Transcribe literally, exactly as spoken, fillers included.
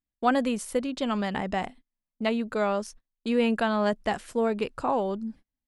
One of these city gentlemen, I bet. Now you girls, you ain't gonna let that floor get cold.